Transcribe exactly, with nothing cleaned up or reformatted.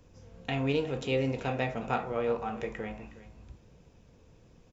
I Am waiting For Kaylyn to Come Back from Park Royal on Pickering